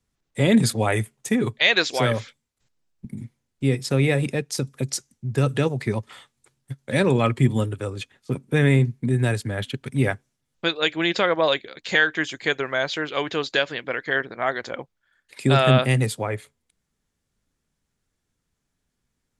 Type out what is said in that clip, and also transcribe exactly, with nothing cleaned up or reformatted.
and his wife too. and his So wife. yeah, so yeah, he, it's a it's du double kill, and a lot of people in the village. So I mean, not his master, but yeah, But like when you talk about like characters who killed their masters, Obito's definitely a better character than Nagato. killed him Uh, and his wife.